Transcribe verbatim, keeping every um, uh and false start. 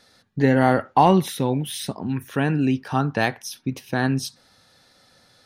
There are also some friendly contacts with fans.